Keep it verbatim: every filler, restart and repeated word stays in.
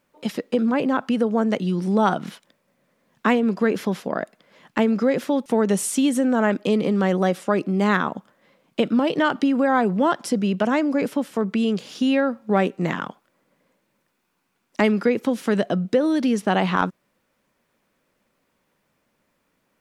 if it might not be the one that you love, I am grateful for it. I am grateful for the season that I'm in in my life right now. It might not be where I want to be, but I'm grateful for being here right now. I'm grateful for the abilities that I have.